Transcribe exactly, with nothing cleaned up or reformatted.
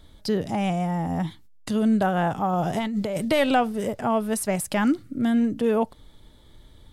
Du är grundare av en del av, av Sveskan, men du är också